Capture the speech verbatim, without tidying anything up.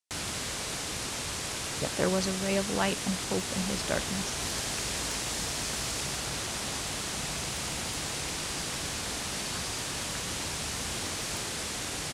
Yet there was a ray of light and hope in his darkness.